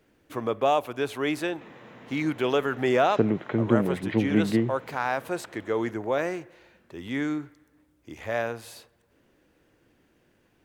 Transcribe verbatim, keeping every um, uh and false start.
From above for this reason, he who delivered me up, a reference to Judas or Caiaphas, could go either way. To you, he has